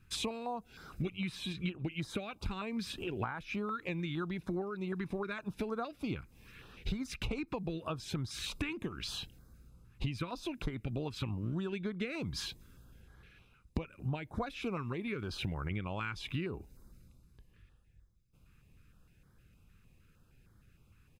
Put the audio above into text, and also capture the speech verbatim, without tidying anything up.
saw, what you what you saw at times last year and the year before and the year before that in Philadelphia. He's capable of some stinkers. He's also capable of some really good games. But my question on radio this morning, and I'll ask you,